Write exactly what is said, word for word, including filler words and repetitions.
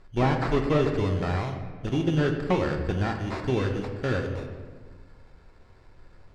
Blacks were close to him now, but even their color could not restore his courage.